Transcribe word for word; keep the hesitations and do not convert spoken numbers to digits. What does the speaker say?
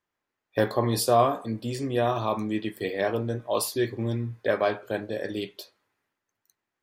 Herr Kommissar, in diesem Jahr haben wir die verheerenden Auswirkungen der Waldbrände erlebt.